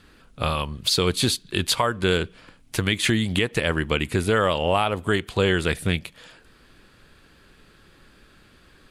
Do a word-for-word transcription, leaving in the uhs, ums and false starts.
Um, so it's just it's hard to to make sure you can get to everybody because there are a lot of great players, I think.